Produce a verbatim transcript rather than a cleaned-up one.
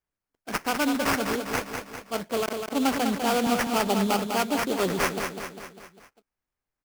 Estaven decebuts perquè les armes encara no estaven marcades i registrades.